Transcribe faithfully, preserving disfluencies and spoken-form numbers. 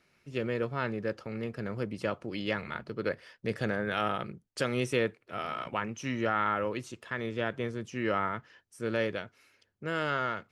姐妹的话，你的童年可能会比较不一样嘛，对不对？你可能呃争一些呃玩具啊，然后一起看一下电视剧啊之类的。那